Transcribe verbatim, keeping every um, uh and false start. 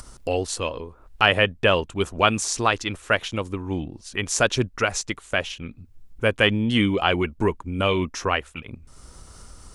Also, I had dealt with one slight infraction of the rules in such a drastic fashion that they knew I would brook no trifling.